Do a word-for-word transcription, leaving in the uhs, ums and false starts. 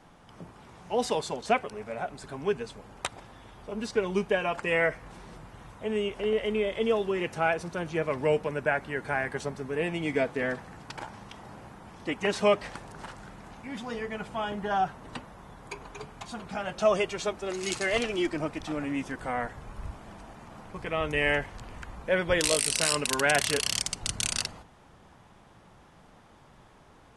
Also sold separately, but it happens to come with this one. So I'm just going to loop that up there. Any, any, any, any old way to tie it. Sometimes you have a rope on the back of your kayak or something, but anything you got there. Take this hook. Usually you're going to find uh, some kind of tow hitch or something underneath there. Anything you can hook it to underneath your car. Hook it on there. Everybody loves the sound of a ratchet.